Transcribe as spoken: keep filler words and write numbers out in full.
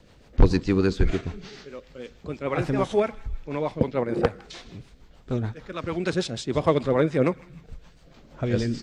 positivo de su equipo. Pero, eh, ¿contra Valencia va a jugar o no va a jugar contra Valencia? Perdona. Es que la pregunta es esa, si va a jugar contra Valencia o no. Javier,